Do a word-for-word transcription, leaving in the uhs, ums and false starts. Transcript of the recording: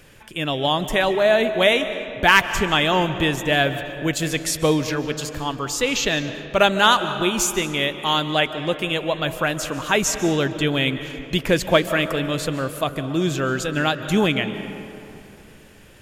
in a long tail way, way back to my own biz dev, which is exposure, which is conversation, but I'm not wasting it on like looking at what my friends from high school are doing because quite frankly, most of them are fucking losers and they're not doing anything.